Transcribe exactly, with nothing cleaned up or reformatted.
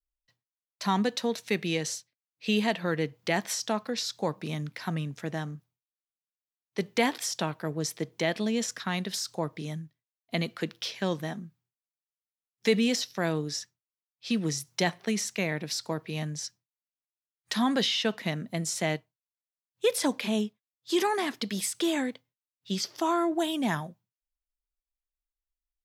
Tomba told Phoebus he had heard a Deathstalker scorpion coming for them. The Deathstalker was the deadliest kind of scorpion, and it could kill them. Phoebus froze. He was deathly scared of scorpions. Tomba shook him and said, "It's okay. You don't have to be scared. He's far away now."